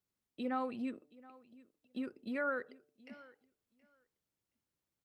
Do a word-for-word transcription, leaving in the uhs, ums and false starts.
you know, you, you know, you, you, you're,